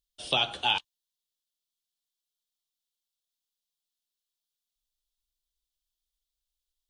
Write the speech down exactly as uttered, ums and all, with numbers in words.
fuck up.